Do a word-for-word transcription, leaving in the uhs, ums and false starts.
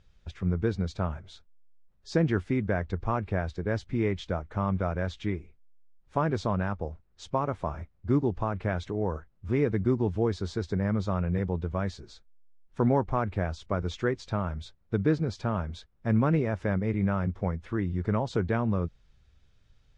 From the Business Times. Send your feedback to podcast at s p h dot com dot s g. Find us on Apple, Spotify, Google Podcast or via the Google Voice Assistant Amazon-enabled devices. For more podcasts by The Straits Times, The Business Times, and Money F M eighty-nine point three, you can also download